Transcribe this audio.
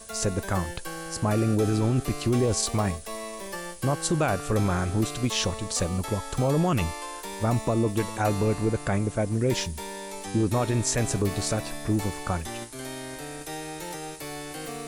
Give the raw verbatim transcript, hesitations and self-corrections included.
said the Count, smiling with his own peculiar smile. "Not so bad for a man who's to be shot at seven o'clock tomorrow morning." Vampa looked at Albert with a kind of admiration. He was not insensible to such proof of courage.